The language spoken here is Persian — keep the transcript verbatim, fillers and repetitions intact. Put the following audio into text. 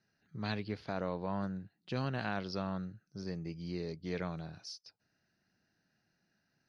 مرگ فراوان، جان ارزان، زندگی گران است.